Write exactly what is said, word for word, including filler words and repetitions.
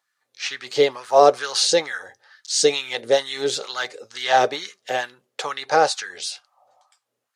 She became a vaudeville singer, singing at venues like The Abbey and Tony Pastor's.